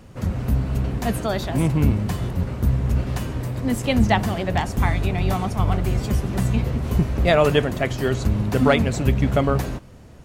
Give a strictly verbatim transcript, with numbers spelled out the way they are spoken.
It's delicious. Mm-hmm. The skin's definitely the best part. You know, you almost want one of these just with the skin. Yeah, and all the different textures, the brightness of the cucumber.